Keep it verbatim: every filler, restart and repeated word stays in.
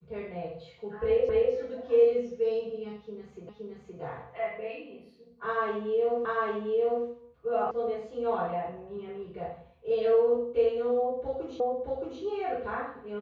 Internet, com o Ah, é preço do que verdade. eles vendem aqui na cida aqui na cidade. É bem isso. Aí eu aí eu responder assim: "Olha, minha amiga, eu tenho pouco di pouco dinheiro, tá? Eu